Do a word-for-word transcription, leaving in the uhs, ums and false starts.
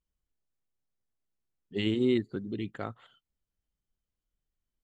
Isso, de brincar.